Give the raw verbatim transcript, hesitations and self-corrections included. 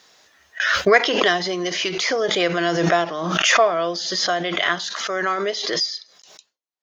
Recognizing the futility of another battle, Charles decided to ask for an armistice.